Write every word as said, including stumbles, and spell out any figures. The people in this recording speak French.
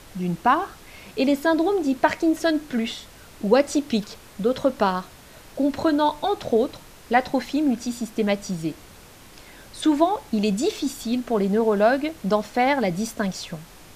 d'une part, et les syndromes dits Parkinson plus ou atypiques, d'autre part, comprenant entre autres l'atrophie multisystématisée. Souvent, il est difficile pour les neurologues d'en faire la distinction.